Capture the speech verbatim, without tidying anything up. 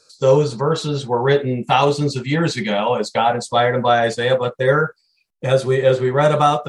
those verses were written thousands of years ago as God inspired them by Isaiah, but they're, as we as we read about